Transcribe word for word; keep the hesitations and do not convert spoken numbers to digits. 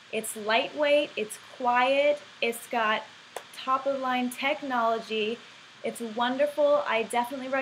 It's lightweight, it's quiet, it's got top-of-the-line technology. It's wonderful. I definitely recommend